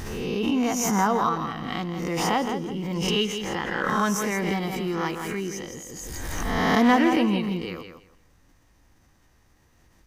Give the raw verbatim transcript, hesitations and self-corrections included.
You get snow on them, and their sheds even taste better once there have been a few light freezes. Another thing you can do